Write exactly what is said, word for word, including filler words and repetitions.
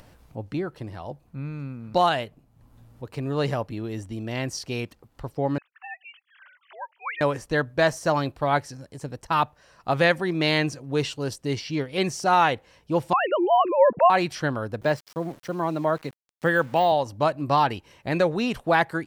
Well, beer can help, mm. but what can really help you is the Manscaped Performance. You know, it's their best-selling products. It's at the top of every man's wish list this year. Inside, you'll find a lawnmower body trimmer, the best trimmer on the market for your balls, butt, and body, and the Weed Whacker